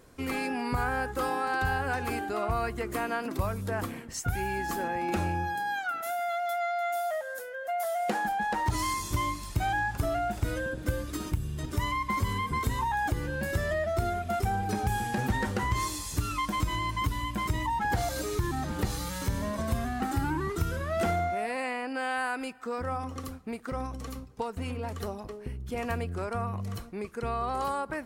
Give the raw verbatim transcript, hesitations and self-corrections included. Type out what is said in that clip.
Λίμα το άλυτο και κάναν βόλτα στη ζωή. Ένα μικρό, μικρό ποδήλατο και ένα μικρό, μικρό παιδί